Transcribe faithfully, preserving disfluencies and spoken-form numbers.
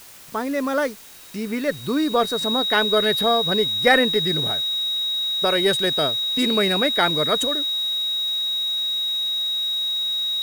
तपाईले मलाई टिभीले दुई वर्षसम्म काम गर्नेछ भनी ग्यारेन्टी दिनुभयो, तर यसले त तीन महिनामै काम गर्न छोड्यो।